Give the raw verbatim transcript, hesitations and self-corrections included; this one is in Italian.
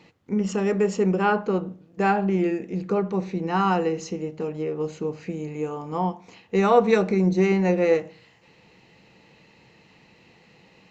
Mi sarebbe sembrato dargli il, il colpo finale se gli toglievo suo figlio, no? È ovvio che in genere